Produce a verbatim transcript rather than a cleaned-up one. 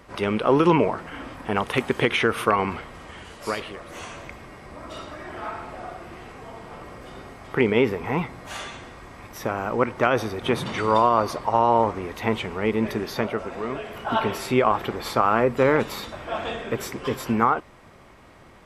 dimmed a little more, and I'll take the picture from right here. Pretty amazing, hey? It's, uh, what it does is it just draws all the attention right into the center of the room. You can see off to the side there, it's, it's, it's not